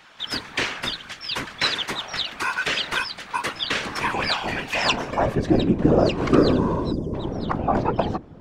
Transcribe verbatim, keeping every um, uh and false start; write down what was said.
Now at home and family life is going to be good.